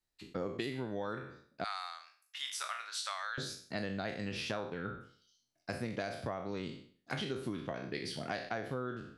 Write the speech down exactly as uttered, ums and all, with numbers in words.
a big reward, um, pizza under the stars, and a night in a shelter. I think that's probably actually the food's probably the biggest one. I I've heard